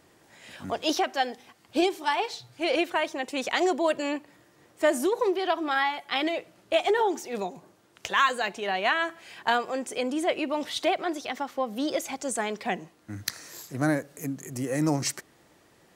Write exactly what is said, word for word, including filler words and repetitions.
Und ich habe dann hilfreich, hilfreich natürlich angeboten, versuchen wir doch mal eine Erinnerungsübung. Klar, sagt jeder ja. Und in dieser Übung stellt man sich einfach vor, wie es hätte sein können. Ich meine, die Erinnerung